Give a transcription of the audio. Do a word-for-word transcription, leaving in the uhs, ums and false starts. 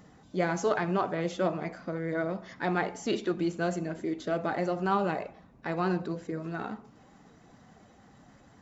Yeah, so I'm not very sure of my career. I might switch to business in the future, but as of now, like I want to do film lah.